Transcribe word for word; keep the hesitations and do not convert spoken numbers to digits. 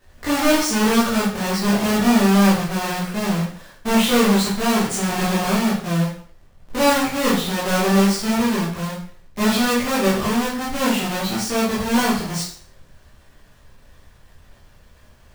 Conversely, companies will only allow the higher firm, who show their suppliance in another line. They are encouraged to allow the most meaningful, and she recovered all her composure when she saw the delight of the